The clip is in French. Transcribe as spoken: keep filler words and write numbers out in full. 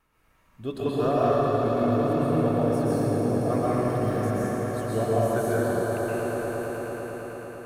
D'autre part,